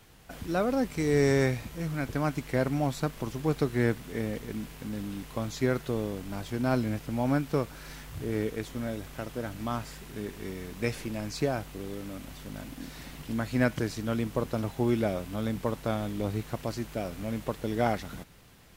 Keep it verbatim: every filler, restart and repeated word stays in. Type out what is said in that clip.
La verdad que es una temática hermosa. Por supuesto que eh, en, en el concierto nacional en este momento eh, es una de las carteras más eh, eh, desfinanciadas por el gobierno nacional. Imagínate si no le importan los jubilados, no le importan los discapacitados, no le importa el Garrahan.